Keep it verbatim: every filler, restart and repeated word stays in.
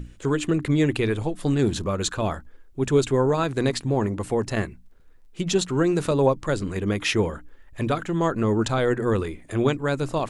to Richmond communicated hopeful news about his car, which was to arrive the next morning before ten. He'd just ring the fellow up presently to make sure, and Doctor Martineau retired early and went rather thoughtful.